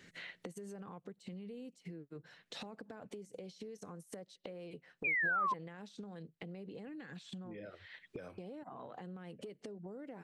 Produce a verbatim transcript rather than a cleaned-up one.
This is an opportunity to talk about these issues on such a large and national and, and maybe international yeah, yeah. scale, and like get the word out